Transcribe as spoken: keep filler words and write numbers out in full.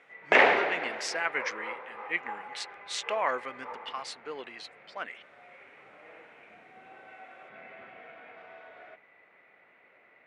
Men living in savagery and ignorance starve amid the possibilities of plenty.